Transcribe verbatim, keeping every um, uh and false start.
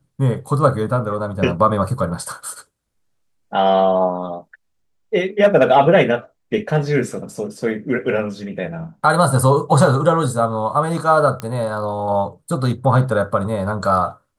ね、ことだけ入れたんだろうな、みたいな場面は結構ありました。ああ。え、やっぱなんか危ないなって感じるんですよ。そう、そういう裏裏の字みたいな。ありますね。そう、おっしゃる裏路地で、あの、アメリカだってね、あの、ちょっと一本入ったらやっぱりね、なんか、